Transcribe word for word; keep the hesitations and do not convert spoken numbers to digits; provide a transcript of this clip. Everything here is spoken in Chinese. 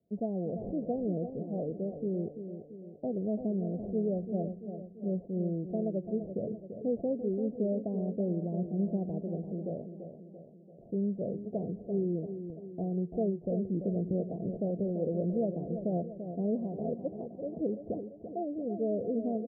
在我四周年的时候，也就是二零二三年四月份，就是在那个之前，可以收集一些大家对于来访家把这本书的心得，不管是呃你对整体这本书的感受，对我的文字的感受，哪里好哪里不好都可以讲。但是你觉得印象